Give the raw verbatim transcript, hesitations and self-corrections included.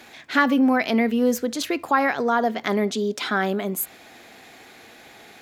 Having more interviews would just require a lot of energy, time, and